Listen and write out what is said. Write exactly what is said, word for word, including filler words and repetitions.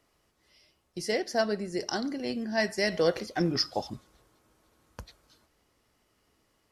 Ich selbst habe diese Angelegenheit sehr deutlich angesprochen.